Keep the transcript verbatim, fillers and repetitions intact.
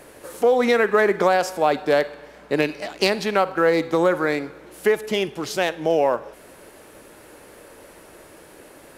fully integrated glass flight deck, and an engine upgrade delivering fifteen percent more